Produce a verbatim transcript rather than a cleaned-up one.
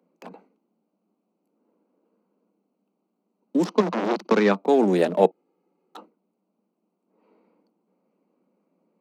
Uskontohistoria koulujen op.